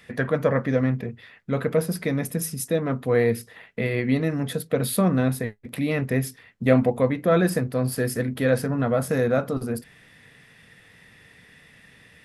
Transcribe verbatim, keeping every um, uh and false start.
Te cuento rápidamente. Lo que pasa es que en este sistema, pues, eh, vienen muchas personas, eh, clientes ya un poco habituales, entonces él quiere hacer una base de datos de